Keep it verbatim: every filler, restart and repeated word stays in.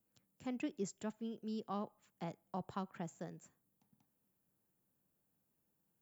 Kendrick is dropping me off at Opal Crescent